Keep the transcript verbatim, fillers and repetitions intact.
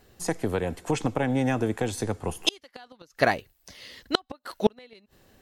Всякакви варианти. Какво ще направим? Ние няма да ви кажа сега просто. И така до безкрай. Но пък Корнелия